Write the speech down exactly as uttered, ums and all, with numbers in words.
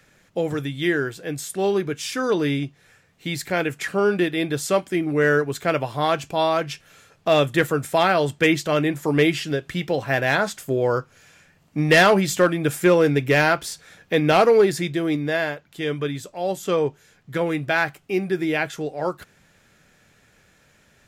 over the years. And slowly but surely, he's kind of turned it into something where it was kind of a hodgepodge of different files based on information that people had asked for. Now he's starting to fill in the gaps. And not only is he doing that, Kim, but he's also going back into the actual archive.